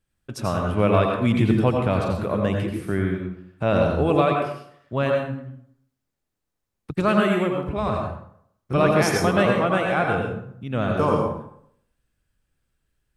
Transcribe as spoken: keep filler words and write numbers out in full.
times where like we do the podcast, I've got to make it through her, or like when because I know you won't reply, but like my mate, my mate Adam, you know Adam.